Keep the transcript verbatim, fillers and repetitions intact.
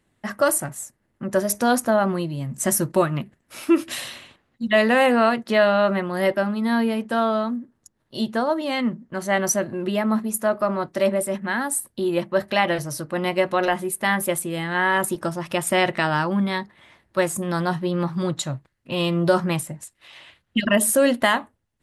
las cosas. Entonces todo estaba muy bien, se supone. Pero luego yo me mudé con mi novio y todo, y todo bien. O sea, nos habíamos visto como tres veces más, y después, claro, se supone que por las distancias y demás, y cosas que hacer cada una, pues no nos vimos mucho en dos meses. Y resulta